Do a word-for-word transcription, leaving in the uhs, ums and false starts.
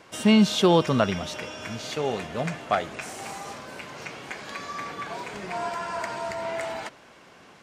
先勝となりましてに勝よん敗です。